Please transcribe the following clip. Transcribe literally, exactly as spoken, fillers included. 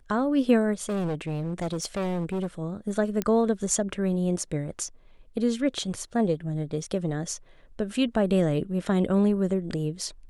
All we hear or say in a dream that is fair and beautiful is like the gold of the subterranean spirits. It is rich and splendid when it is given us, but viewed by daylight we find only withered leaves.